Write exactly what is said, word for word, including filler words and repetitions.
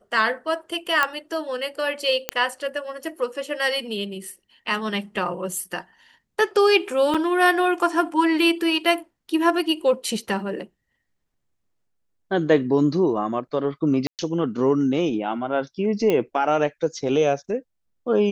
তারপর থেকে আমি তো মনে কর যে এই কাজটাতে মনে হচ্ছে প্রফেশনালি নিয়ে নিস, এমন একটা অবস্থা। তা তুই ড্রোন উড়ানোর কথা বললি, তুই এটা কিভাবে কি করছিস তাহলে? না দেখ বন্ধু, আমার তো আর ওরকম নিজস্ব কোনো ড্রোন নেই। আমার আর কি, ওই যে পাড়ার একটা ছেলে আছে, ওই